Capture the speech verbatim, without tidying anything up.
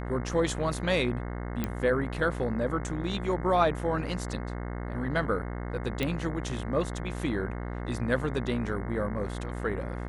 Your choice once made, be very careful never to leave your bride for an instant, and remember that the danger which is most to be feared is never the danger we are most afraid of.